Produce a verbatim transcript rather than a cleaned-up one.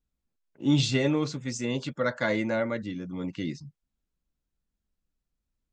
ingênuo o suficiente para cair na armadilha do maniqueísmo.